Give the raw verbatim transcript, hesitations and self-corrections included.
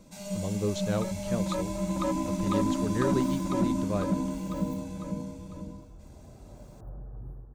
Among those now in council, opinions were nearly equally divided.